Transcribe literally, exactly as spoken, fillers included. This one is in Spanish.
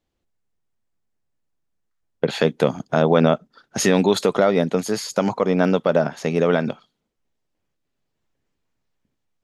Perfecto. Ah, bueno, ha sido un gusto, Claudia. Entonces estamos coordinando para seguir hablando.